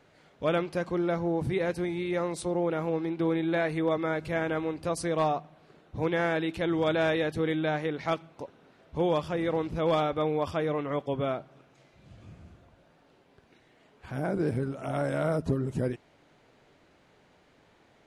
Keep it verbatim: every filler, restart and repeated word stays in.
ولم تكن له فئة ينصرونه من دون الله وما كان منتصرا. هنالك الولاية لله الحق، هو خير ثوابا وخير عقبا. هذه الآيات الكريمة